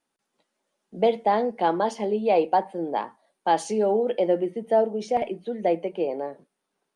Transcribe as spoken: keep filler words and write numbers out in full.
Bertan Kama-Salia aipatzen da, pasio-ur edo bizitza-ur gisa itzul daitekeena.